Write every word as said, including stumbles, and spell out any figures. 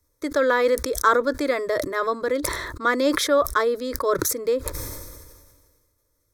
ആയിരത്തി തൊള്ളായിരത്തി അറുപത്തിരണ്ട് നവംബറിൽ മനേക്ഷോ ഐ വി കോർപ്സിൻ്റെ